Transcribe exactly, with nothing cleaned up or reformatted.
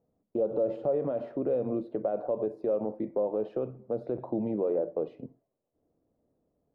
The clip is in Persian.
یادداشت‌های مشهور امروز که بعدها بسیار مفید واقع شد مثل کومی باید باشیم.